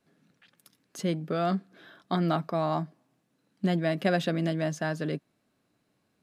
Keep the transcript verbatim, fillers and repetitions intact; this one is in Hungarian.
cégből, annak a negyven, kevesebb, mint negyven százalék